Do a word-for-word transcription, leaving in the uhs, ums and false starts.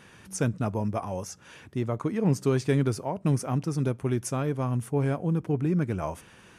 Zentnerbombe aus. Die Evakuierungsdurchgänge des Ordnungsamtes und der Polizei waren vorher ohne Probleme gelaufen.